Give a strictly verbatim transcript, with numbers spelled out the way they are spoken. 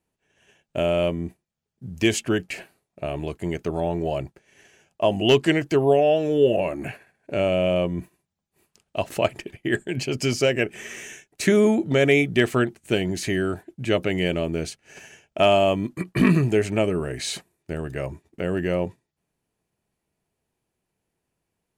um, district. I'm looking at the wrong one. I'm looking at the wrong one. Um, I'll find it here in just a second. Too many different things here jumping in on this. Um, there's another race. There we go. There we go.